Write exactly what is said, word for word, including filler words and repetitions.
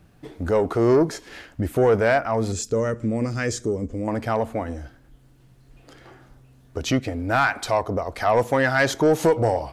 Go Cougs. Before that, I was a star at Pomona High School in Pomona, California. But you cannot talk about California high school football